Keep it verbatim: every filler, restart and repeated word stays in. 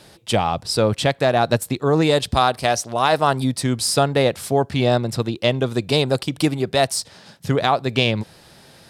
job. So check that out. That's the Early Edge Podcast live on YouTube Sunday at four p.m. until the end of the game. They'll keep giving you bets throughout the game.